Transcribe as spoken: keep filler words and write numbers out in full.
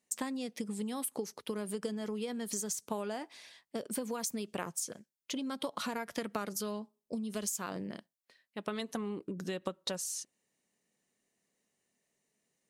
stanie tych wniosków, które wygenerujemy w zespole, we własnej pracy. Czyli ma to charakter bardzo uniwersalny. Ja pamiętam, gdy podczas